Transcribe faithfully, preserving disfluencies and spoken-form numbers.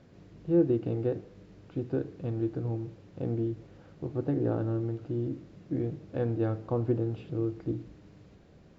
here they can get treated and return home and we will protect their anonymity and their confidentiality